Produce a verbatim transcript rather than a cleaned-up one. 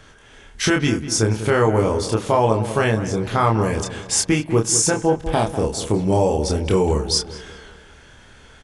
Tributes and farewells to fallen friends and comrades speak with simple pathos from walls and doors.